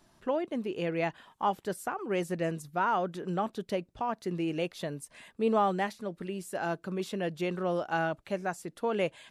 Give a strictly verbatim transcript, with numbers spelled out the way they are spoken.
deployed in the area after some residents vowed not to take part in the elections. Meanwhile, National Police uh, Commissioner General uh, Ketla Sithole